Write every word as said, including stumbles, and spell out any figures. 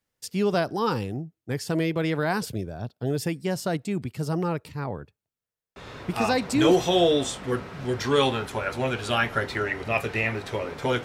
steal that line, next time anybody ever asks me that, I'm going to say, yes, I do, because I'm not a coward. Because uh, I do. No holes were, were drilled in the toilet. That's one of the design criteria, was not to damage the toilet. The toilet